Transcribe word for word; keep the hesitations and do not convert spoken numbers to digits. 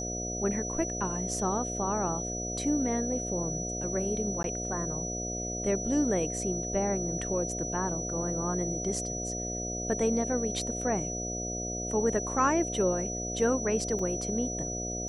when her quick eye saw afar off two manly forms arrayed in white flannel. Their blue legs seemed bearing them towards the battle going on in the distance, but they never reached the fray. For with a cry of joy, Jo raced away to meet them,